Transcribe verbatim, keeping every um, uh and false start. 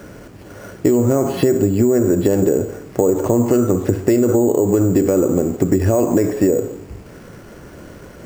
It will help shape the U N's agenda for its Conference on Sustainable Urban Development to be held next year.